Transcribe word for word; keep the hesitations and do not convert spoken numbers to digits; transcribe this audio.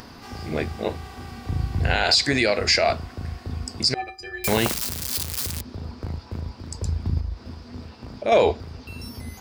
I'm like, well, ah, screw the auto shot. He's not up there anyway. Oh.